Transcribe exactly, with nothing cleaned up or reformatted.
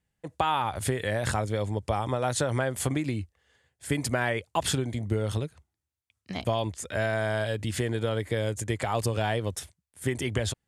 Mijn pa, hè, gaat het weer over mijn pa, maar laat ik zeggen, mijn familie vindt mij absoluut niet burgerlijk. Nee. Want uh, die vinden dat ik uh, te dikke auto rij, wat vind ik best